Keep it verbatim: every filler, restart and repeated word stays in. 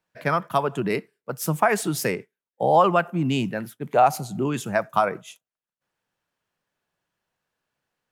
cannot cover today, but suffice to say, all what we need, and the scripture asks us to do, is to have courage.